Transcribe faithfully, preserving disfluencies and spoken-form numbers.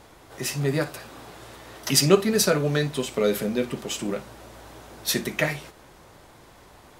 es inmediata. Y si no tienes argumentos para defender tu postura, se te cae.